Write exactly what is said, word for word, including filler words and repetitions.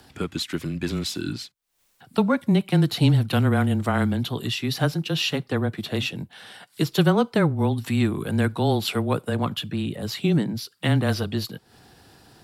purpose-driven businesses. The work Nick and the team have done around environmental issues hasn't just shaped their reputation. It's developed their worldview and their goals for what they want to be as humans and as a business.